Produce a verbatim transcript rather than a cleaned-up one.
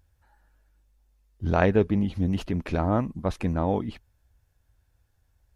Leider bin ich mir nicht im Klaren, was genau ich